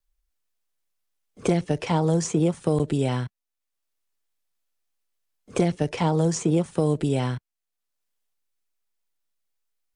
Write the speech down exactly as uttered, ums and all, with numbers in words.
Defecalocyophobia. Defecalocyophobia.